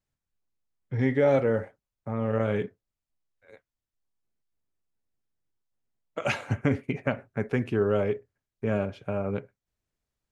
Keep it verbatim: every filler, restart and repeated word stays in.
He got her. All right. Yeah, I think you're right. Yeah. Uh,